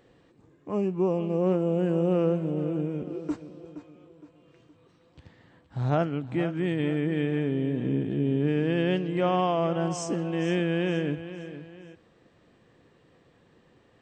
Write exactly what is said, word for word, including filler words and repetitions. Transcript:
Ay bana Helgebin yaresini